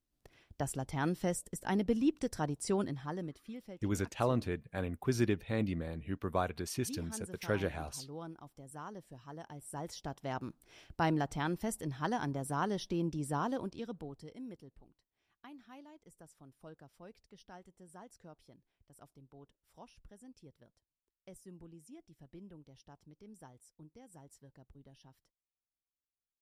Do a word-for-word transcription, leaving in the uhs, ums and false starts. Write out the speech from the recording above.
Das Laternenfest ist eine beliebte Tradition in Halle mit vielfältigen He was a talented and inquisitive handyman who provided assistance at the Treasure House. Verloren auf der Saale für Halle als Salzstadt werben. Beim Laternenfest in Halle an der Saale stehen die Saale und ihre Boote im Mittelpunkt. Ein Highlight ist das von Volker Voigt gestaltete Salzkörbchen, das auf dem Boot Frosch präsentiert wird. Es symbolisiert die Verbindung der Stadt mit dem Salz und der Salzwirker-Brüderschaft.